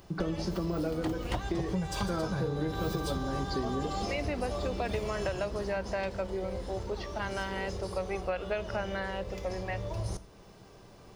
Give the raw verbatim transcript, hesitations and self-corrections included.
कम से कम अलग अलग के फेवरेट का तो बनना ही चाहिए। में भी बच्चों का डिमांड अलग हो जाता है, कभी उनको कुछ खाना है तो कभी बर्गर खाना है तो कभी मैं